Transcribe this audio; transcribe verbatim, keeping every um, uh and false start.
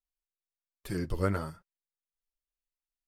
Till Brönner.